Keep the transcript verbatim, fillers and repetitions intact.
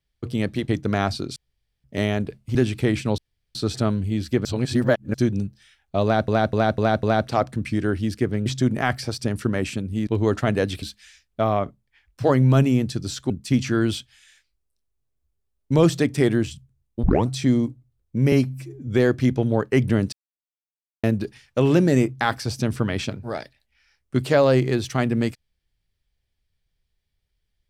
looking at people, the masses. And his educational system, he's giving only a student a lap, lap, lap, lap, laptop computer. He's giving student access to information. He's people who are trying to educate, uh, pouring money into the school teachers. Most dictators want to make their people more ignorant and eliminate access to information. Right. Bukele is trying to make